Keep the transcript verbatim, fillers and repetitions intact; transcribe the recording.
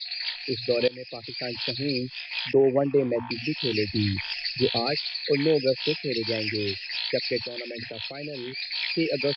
اس دورے میں پاکستان سمیت دو ون ڈے میچز بھی کھیلے گی جو آٹھ اور نو اگست کو کھیلے جائیں گے، جبکہ ٹورنامنٹ کا فائنل چھ اگست